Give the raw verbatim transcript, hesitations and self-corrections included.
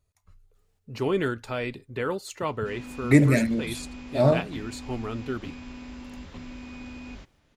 Joyner tied Darryl Strawberry for Good first place in oh. that year's Home Run Derby.